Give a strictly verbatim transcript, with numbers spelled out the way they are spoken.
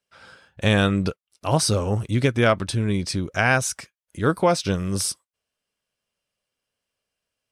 And also, you get the opportunity to ask your questions